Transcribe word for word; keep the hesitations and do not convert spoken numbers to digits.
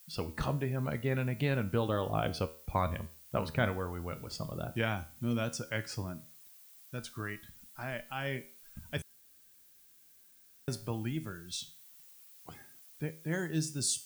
So we come to him again and again and build our lives upon him. That was kind of where we went with some of that. Yeah, no, that's excellent. That's great. I, I, I think as believers, there, there is this